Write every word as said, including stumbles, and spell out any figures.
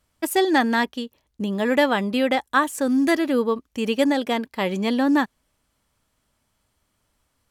നന്നാക്കി നിങ്ങളുടെ വണ്ടിയുടെ ആ സുന്ദര രൂപം തിരികെ നൽകാൻ കഴിഞ്ഞല്ലോന്നാ.